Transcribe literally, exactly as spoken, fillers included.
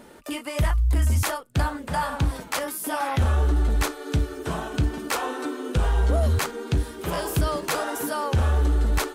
Give it up cause you're so dumb dumb. Feel so dumb, dumb, dumb, dumb. Feel so good and so